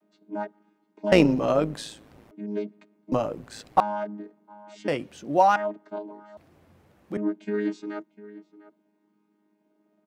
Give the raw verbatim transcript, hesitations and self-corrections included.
Plain mugs, unique mugs, odd shapes, wild colors. We were curious enough, curious enough.